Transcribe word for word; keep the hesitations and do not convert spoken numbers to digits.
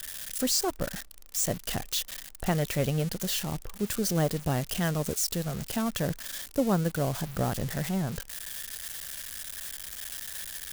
"For supper," said Ketch, penetrating into the shop, which was lighted by a candle that stood on the counter, the one the girl had brought in her hand.